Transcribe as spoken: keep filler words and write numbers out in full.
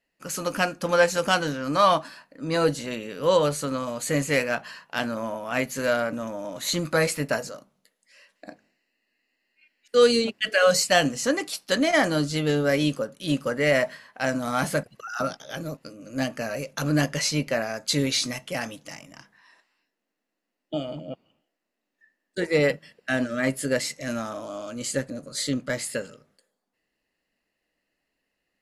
そのか友達の彼女の名字を、その先生が、あの、あいつが、あの、心配してたぞ。そういう言い方をしたんですよね、きっとね。あの、自分はいい子、いい子で、あの、朝子は、ああの、なんか危なっかしいから注意しなきゃ、みたいな。うんそれで、あの、あいつがし、あの、西崎のこと心配してたぞ。